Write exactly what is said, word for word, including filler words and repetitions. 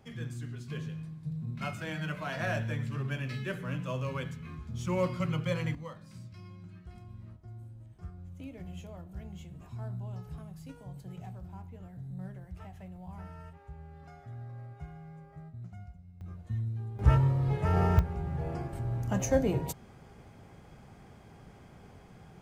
in superstition. Not saying that if I had, things would have been any different, although it sure couldn't have been any worse. Theatre du Jour brings you the hard-boiled comic sequel to the ever-popular Murder at Cafe Noir. A tribute